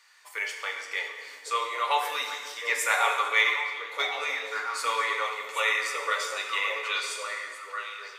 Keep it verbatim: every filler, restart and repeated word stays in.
finish playing this game. So, you know, hopefully he gets that out of the way quickly, so, you know, he plays the rest of the game just